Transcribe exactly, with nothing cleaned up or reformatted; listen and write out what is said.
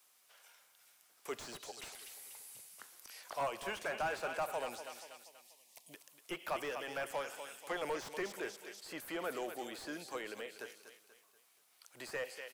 på et tidspunkt. Og i Tyskland, der er sådan, der får man ikke graveret, men man får på en eller anden måde stemplet sit firmalogo i siden på elementet. Og de sagde,